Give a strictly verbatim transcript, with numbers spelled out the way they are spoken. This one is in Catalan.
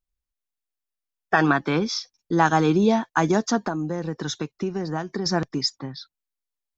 Tanmateix, la galeria allotja també retrospectives d'altres artistes.